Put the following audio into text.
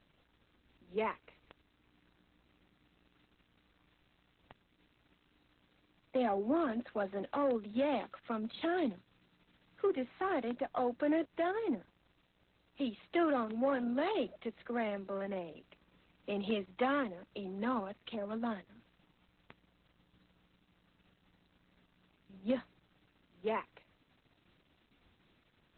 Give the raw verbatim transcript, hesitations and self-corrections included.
Yak. There once was an old yak from China who decided to open a diner. He stood on one leg to scramble an egg in his diner in North Carolina. Y, yak.